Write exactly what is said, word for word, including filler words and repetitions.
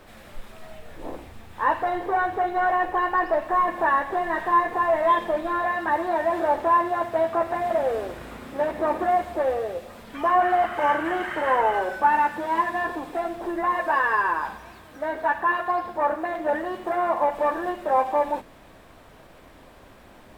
Atención, señoras amas de casa, aquí en la casa de la señora María del Rosario Teco Pérez les ofrece mole por litro para que haga sus enchiladas. Le sacamos por medio litro o por litro como